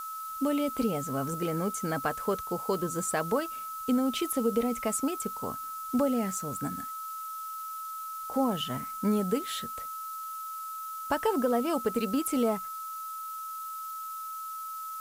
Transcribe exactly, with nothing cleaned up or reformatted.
более трезво взглянуть на подход к уходу за собой и научиться выбирать косметику более осознанно. Кожа не дышит. Пока в голове у потребителя